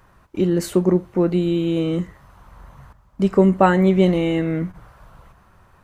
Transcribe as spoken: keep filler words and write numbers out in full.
il suo gruppo di, di compagni viene,